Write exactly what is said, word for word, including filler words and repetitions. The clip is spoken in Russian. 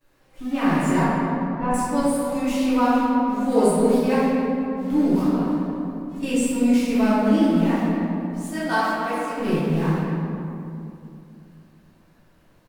князя, господствующего в воздухе, духа, действующего ныне в сынах противления.